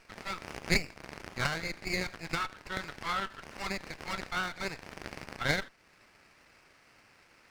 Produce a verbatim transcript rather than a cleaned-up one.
Me, got A T M did not return the fire for twenty to twenty-five minutes.